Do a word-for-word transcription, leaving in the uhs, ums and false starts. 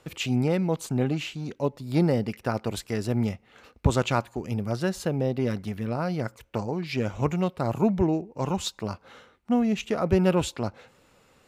v Číně moc neliší od jiné diktátorské země. Po začátku invaze se média divila, jak to, že hodnota rublu rostla. No ještě aby nerostla.